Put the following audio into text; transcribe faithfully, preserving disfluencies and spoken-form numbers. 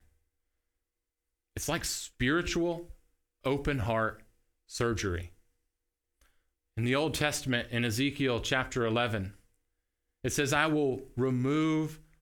It's like spiritual open heart surgery. In the Old Testament, in Ezekiel chapter eleven, it says, I will remove